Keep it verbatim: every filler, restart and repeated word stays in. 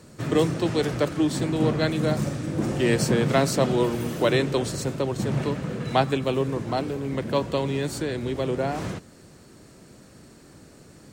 Pronto poder estar produciendo uva orgánica que se transa por un cuarenta o un sesenta por ciento más del valor normal en el mercado estadounidense, es muy valorada.